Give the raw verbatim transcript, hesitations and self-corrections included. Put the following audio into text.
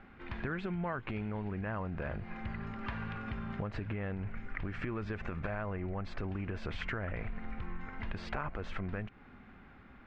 There is a marking only now and then. Once again, we feel as if the valley wants to lead us astray, to stop us from venturing.